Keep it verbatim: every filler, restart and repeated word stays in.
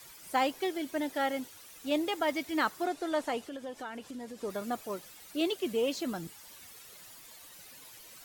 Cycle വിൽപ്പനക്കാരൻ എന്റെ ബജറ്റിന് അപ്പുറത്തുള്ള സൈക്കിളുകൾ കാണിക്കുന്നത് തുടർന്നപ്പോൾ എനിക്ക് ദേഷ്യം വന്നു.